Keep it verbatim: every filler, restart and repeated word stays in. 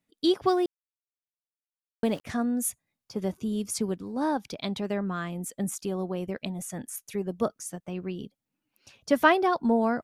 Equally, when it comes to the thieves who would love to enter their minds and steal away their innocence through the books that they read. To find out more